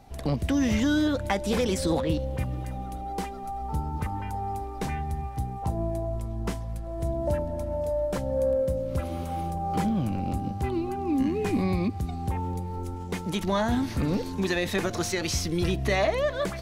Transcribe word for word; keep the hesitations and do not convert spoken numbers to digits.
ont toujours attiré les souris. Dites-moi, vous avez fait votre service militaire ?